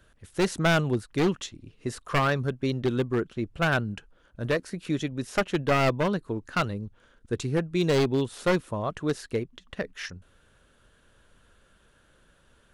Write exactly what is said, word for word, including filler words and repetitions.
If this man was guilty, his crime had been deliberately planned and executed with such a diabolical cunning that he had been able so far to escape detection.